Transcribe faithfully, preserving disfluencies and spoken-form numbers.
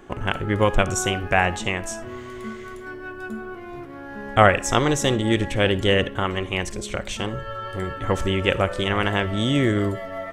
We both have the same bad chance. Alright, so I'm going to send you to try to get um, enhanced construction. And hopefully you get lucky. And I'm going to have you